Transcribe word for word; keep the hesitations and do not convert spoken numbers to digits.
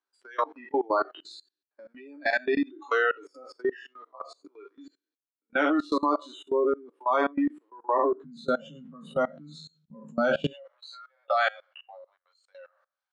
failed people like Hemming, and they declared a cessation of hostilities, never so much as floating the flyleaf of a rubber concession prospectus or flashing of a Brazilian diamond while he was there.